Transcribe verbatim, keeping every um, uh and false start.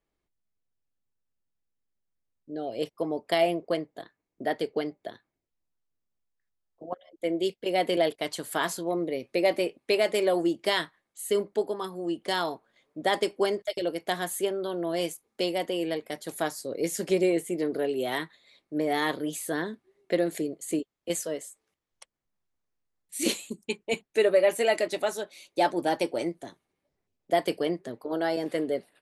No, es como cae en cuenta, date cuenta. ¿Cómo no entendís? Pégatela al cachofazo, hombre. Pégate, pégatela ubicá. Sé un poco más ubicado. Date cuenta que lo que estás haciendo no es pégate el alcachofazo. Eso quiere decir en realidad. Me da risa. Pero en fin, sí, eso es. Sí, pero pegarse el alcachofazo, ya pues date cuenta. Date cuenta. ¿Cómo no hay a entender?